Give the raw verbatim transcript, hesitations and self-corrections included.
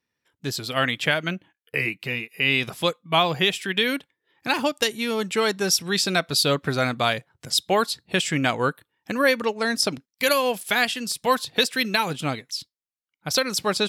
This is Arnie Chapman, aka the Football History Dude, and I hope that you enjoyed this recent episode presented by the Sports History Network and were able to learn some good old-fashioned sports history knowledge nuggets. I started the Sports History